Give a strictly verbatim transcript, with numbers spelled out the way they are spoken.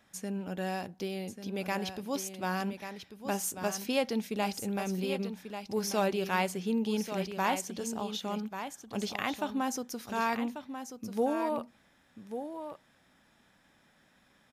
sind oder die, die mir gar nicht bewusst waren. Was, was fehlt denn vielleicht in meinem Leben? Wo soll die Reise hingehen? Vielleicht weißt du das auch schon. Und dich einfach mal so zu fragen, wo, wo